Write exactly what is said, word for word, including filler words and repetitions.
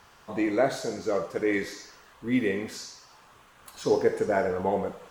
the lessons of today's readings. So we'll get to that in a moment.